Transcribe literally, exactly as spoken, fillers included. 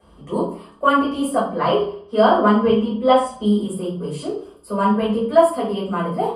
do. Quantity supplied, here one twenty plus P is the equation. So one twenty plus thirty-eight madidre